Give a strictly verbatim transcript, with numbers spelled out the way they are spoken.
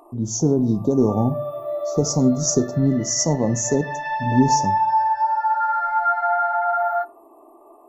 du chevalier Galleran, soixante-dix-sept mille cent vingt-sept lieux saints.